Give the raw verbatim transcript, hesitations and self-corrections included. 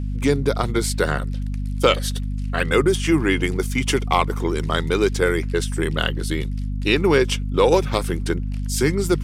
begin to understand. First, I noticed you reading the featured article in my military history magazine, in which Lord Huffington sings the